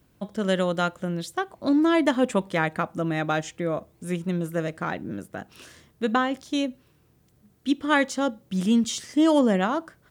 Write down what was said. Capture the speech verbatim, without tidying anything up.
noktalara odaklanırsak onlar daha çok yer kaplamaya başlıyor zihnimizde ve kalbimizde. Ve belki bir parça bilinçli olarak